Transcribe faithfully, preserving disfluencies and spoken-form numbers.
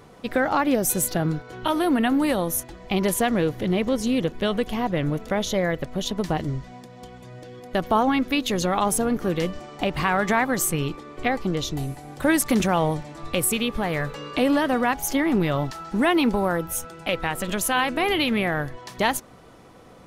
speaker audio system, aluminum wheels, and a sunroof enables you to fill the cabin with fresh air at the push of a button. The following features are also included: a power driver's seat, air conditioning, cruise control, a C D player, a leather-wrapped steering wheel, running boards, a passenger side vanity mirror, dust